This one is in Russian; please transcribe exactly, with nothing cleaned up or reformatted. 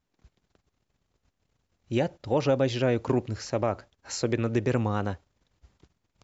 Я тоже обожаю крупных собак, особенно добермана.